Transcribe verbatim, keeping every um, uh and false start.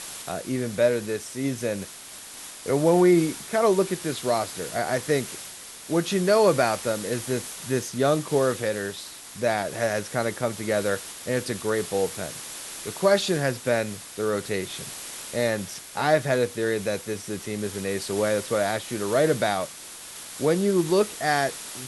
uh, even better this season. When we kind of look at this roster, I, I think what you know about them is this, this young core of hitters that has kind of come together, and it's a great bullpen. The question has been the rotation. And I've had a theory that this is a team is an ace away. That's what I asked you to write about. When you look at